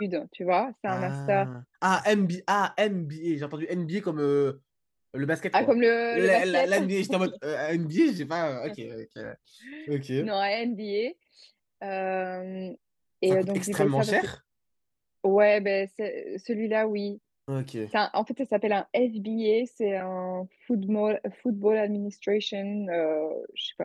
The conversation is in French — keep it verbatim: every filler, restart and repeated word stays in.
tu vois? C'est un master. Ah, ah, M B A, ah, N B A, j'ai entendu N B A comme euh, le basket, Ah, quoi. comme le, le La, la, basket? L'N B A, j'étais en mode euh, N B A, j'ai pas. Ok, ok. Ok. Non, N B A. Euh, et Ça euh, coûte donc, j'ai fait extrêmement ça parce que, cher? ouais, ben, c'est- celui-là, oui. Ok. C'est un- en fait, ça s'appelle un F B A, c'est un Football, Football Administration, euh, je sais pas.